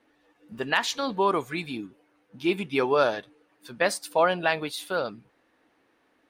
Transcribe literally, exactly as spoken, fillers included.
The National Board of Review gave it the award for Best Foreign Language Film.